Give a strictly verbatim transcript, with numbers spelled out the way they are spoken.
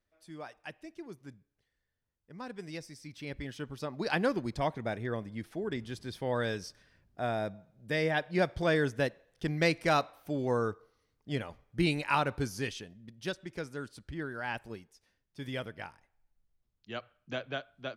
To I, I think it was the it might have been the S E C championship or something. We, I know that we talked about it here on the U forty, just as far as uh, they have you have players that can make up for, you know, being out of position just because they're superior athletes to the other guy. Yep, that that that